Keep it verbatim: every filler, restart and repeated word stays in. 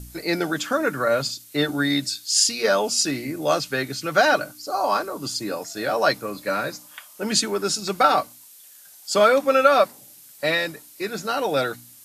In the return address, it reads C L C, Las Vegas, Nevada. So, oh, I know the C L C. I like those guys. Let me see what this is about. So I open it up, and it is not a letter